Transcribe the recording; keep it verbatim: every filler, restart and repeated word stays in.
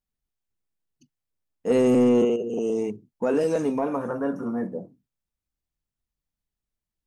Eh, ¿cuál es el animal más grande del planeta?